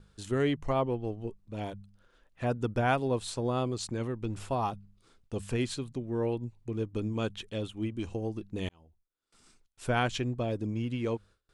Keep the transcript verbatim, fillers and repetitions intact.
It's very probable that had the Battle of Salamis never been fought, the face of the world would have been much as we behold it now, fashioned by the mediocre